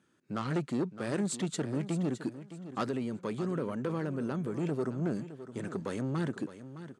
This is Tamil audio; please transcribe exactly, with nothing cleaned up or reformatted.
நாளைக்கு பேரண்ட்ஸ் டீச்சர் மீட்டிங் இருக்கு. அதுல என் பையனோட வண்டவாளம் எல்லாம் வெளியில வரும்னு எனக்கு பயமா இருக்கு.